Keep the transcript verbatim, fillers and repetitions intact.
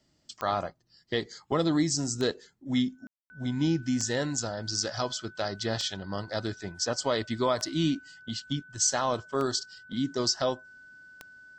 product. Okay, one of the reasons that we we need these enzymes is it helps with digestion, among other things. That's why if you go out to eat, you eat the salad first, you eat those healthy